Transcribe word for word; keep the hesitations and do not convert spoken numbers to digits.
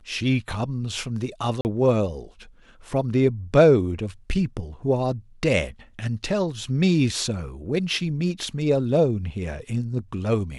She comes from the other world, from the abode of people who are dead, and tells me so when she meets me alone here in the gloaming.